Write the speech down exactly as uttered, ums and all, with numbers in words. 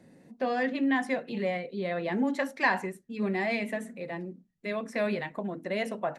todo el gimnasio y, le, y había muchas clases y una de esas eran de boxeo y eran como tres o cuatro